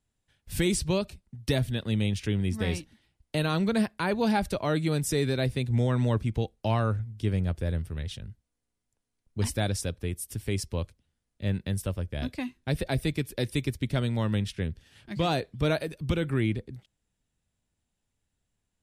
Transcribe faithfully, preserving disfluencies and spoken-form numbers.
Facebook, definitely mainstream these right. days. And I'm going to, I will have to argue and say that I think more and more people are giving up that information with status updates to Facebook and, and stuff like that. Okay. I, th- I think it's, I think it's becoming more mainstream, okay. but, but, I, but agreed.